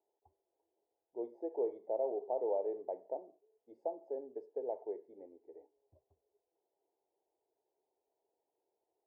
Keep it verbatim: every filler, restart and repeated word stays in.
Goizeko egitarau oparoaren baitan, izan zen bestelako ekimenik ere.